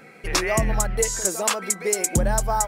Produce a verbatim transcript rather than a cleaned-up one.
We all on my dick, cause I'ma be big. Whatever I